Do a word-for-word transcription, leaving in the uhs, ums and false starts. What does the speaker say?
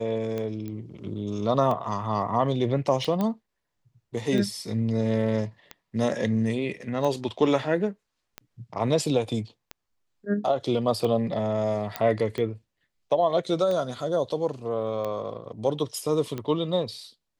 اللي انا ه- هعمل ايفنت عشانها، مم. بحيث ان ان ان ايه ان انا اظبط كل حاجه على الناس اللي هتيجي. مم. اكل مثلا، آه حاجه كده. طبعا الاكل ده يعني حاجه يعتبر آه برضو بتستهدف لكل الناس.